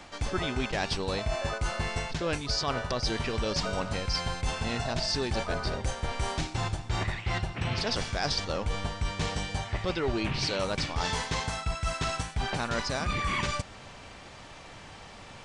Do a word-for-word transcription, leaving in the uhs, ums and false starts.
pretty weak actually. Let's go ahead and use Sonic Buster to kill those in one hit, and have Silly defend him. These guys are fast though, but they're weak, so that's fine. Counter attack.